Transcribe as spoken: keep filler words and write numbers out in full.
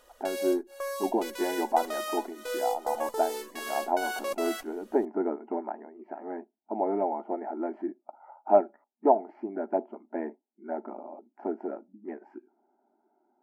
但是如果你今天有把你的作品集啊，然后带影片啊，他们可能都会觉得对你这个人就会蛮有影响，因为他们会认为说你很认真、很用心的在准备那个这次的面试。